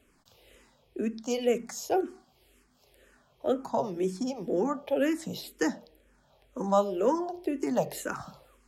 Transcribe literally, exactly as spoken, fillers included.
ut i leksa. Han kom ikke i mål til det første. Han var langt ut i leksa.